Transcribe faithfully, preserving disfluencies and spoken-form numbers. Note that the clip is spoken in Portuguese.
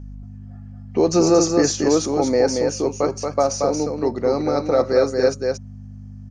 Todas as pessoas começam sua participação no programa através desta